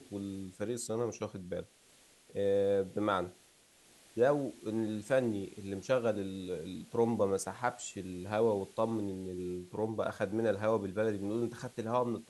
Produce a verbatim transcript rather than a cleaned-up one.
والفريق الصيانة مش واخد باله. آه، بمعنى لو إن الفني اللي مشغل ال- الترومبة ما سحبش الهواء واطمن ان الترومبة اخد منها الهواء، بالبلدي بنقول انت خدت الهواء من الترومبة